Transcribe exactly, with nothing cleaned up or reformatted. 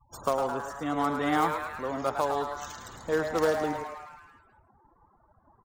Follow the stem on down. Lo and behold, there's the red leaf.